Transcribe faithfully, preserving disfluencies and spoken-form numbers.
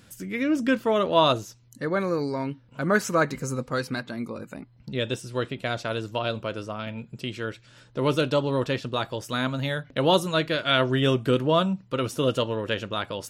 It was good for what it was. It went a little long. I mostly liked it because of the post-match angle, I think. Yeah, this is where Kakashi had his Violent by Design t-shirt. There was a double rotation Black Hole Slam in here. It wasn't like a, a real good one, but it was still a double rotation Black Hole Slam.